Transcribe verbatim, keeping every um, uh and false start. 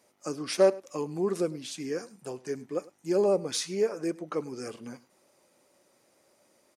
adossat al mur de migdia del temple i a la masia d'època moderna.